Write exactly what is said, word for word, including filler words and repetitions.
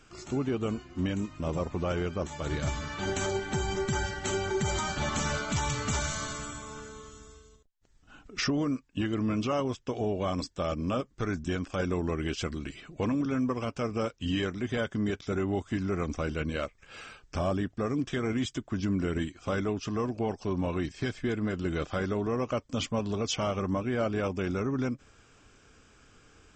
Studiyadan men Nazar Xudoyberdi alib boryapman. Şu gün yigirmanjy awgustda Awganistanda prezident saýlawlary geçirildi. Onun bilen bir gatarda yerlik häkimetleri wekillerini saýlanýar. Taliplaryň terroristik hüjümleri, saýlawçylary gorkutmagy, ses bermedligi, saýlawlara gatnaşmadlygy çağırmagy ýaly ýagdaýlary bilen